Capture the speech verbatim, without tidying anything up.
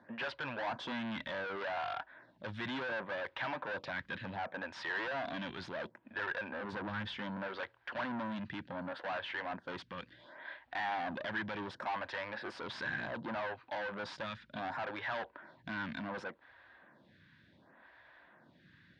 just been watching a uh, a video of a chemical attack that had happened in Syria, and it was like there, and it was a live stream, and there was like twenty million people in this live stream on Facebook, and everybody was commenting, "This is so sad," you know, all of this stuff. Uh, how do we help? Um, and I was like,